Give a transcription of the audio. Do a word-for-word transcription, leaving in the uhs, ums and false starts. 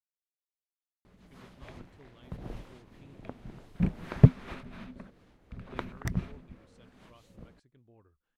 It was not until nineteen forty that they very shortly were sent across the Mexican border